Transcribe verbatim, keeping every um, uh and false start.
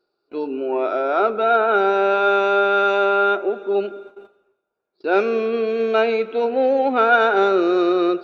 وآباؤكم سميتموها أنتم